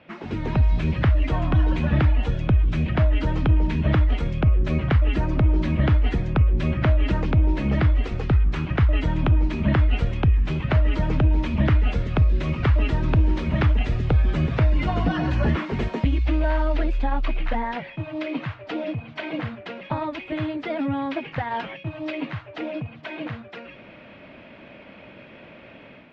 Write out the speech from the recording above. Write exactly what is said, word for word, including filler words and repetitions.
About all the things they're wrong about.